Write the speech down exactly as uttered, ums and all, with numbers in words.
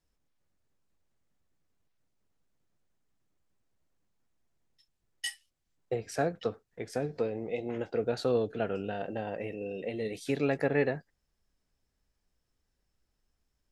Exacto, exacto. En, en nuestro caso, claro, la, la- el, el elegir la carrera.